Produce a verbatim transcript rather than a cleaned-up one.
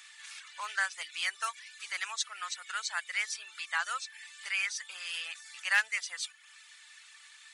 Ondas del Viento, y tenemos con nosotros a tres invitados, tres eh, grandes expertos